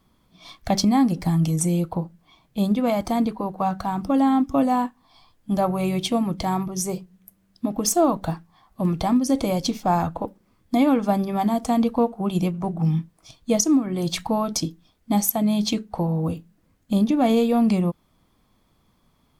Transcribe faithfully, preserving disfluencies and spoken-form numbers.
Kati nange kangezeeko. Enjuba yatandika okwaka mpola mpola nga bweyokya omutambuze. Mu kusooka omutambuze teyakifaako, naye oluvannyuma n'atandika okuwulira ebbugumu. Yasumulula ekikooti n'assa n'ekikkoowe. Enjuba yeeyongera